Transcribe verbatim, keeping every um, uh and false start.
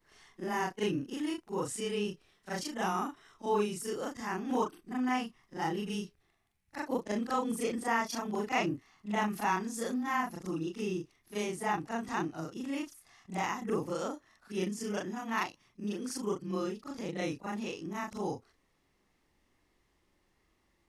là tỉnh Idlib của Syria và trước đó hồi giữa tháng một năm nay là Libya. Các cuộc tấn công diễn ra trong bối cảnh đàm phán giữa Nga và Thổ Nhĩ Kỳ về giảm căng thẳng ở Idlib đã đổ vỡ, khiến dư luận lo ngại những xung đột mới có thể đẩy quan hệ Nga-Thổ